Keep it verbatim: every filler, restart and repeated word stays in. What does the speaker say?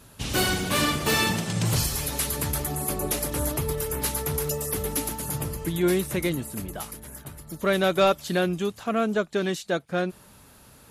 브이오에이 세계뉴스입니다. 우크라이나가 지난주 탈환 작전을 시작한